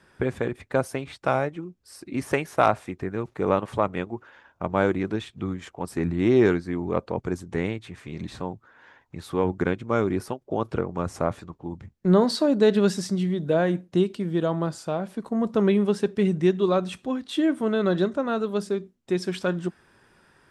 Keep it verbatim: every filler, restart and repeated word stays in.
prefere ficar sem estádio e sem S A F, entendeu? Porque lá no Flamengo a maioria das- dos conselheiros e o atual presidente, enfim, eles são, em sua grande maioria, são contra uma S A F no clube. Não só a ideia de você se endividar e ter que virar uma S A F, como também você perder do lado esportivo, né? Não adianta nada você ter seu estádio.